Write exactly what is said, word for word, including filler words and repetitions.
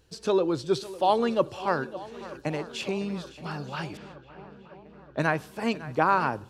till it was just falling apart, and it changed my life. And I thank God